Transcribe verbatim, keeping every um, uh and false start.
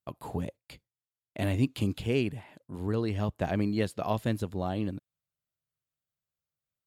quick. And I think Kincaid really helped that. I mean, yes, the offensive line and